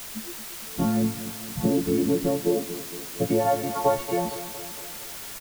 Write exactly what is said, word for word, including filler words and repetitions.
If you have any questions,